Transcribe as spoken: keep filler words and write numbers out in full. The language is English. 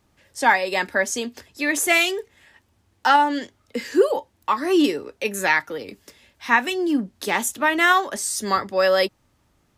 Sorry again, Percy. You were saying, um, who are you exactly? Haven't you guessed by now? A smart boy like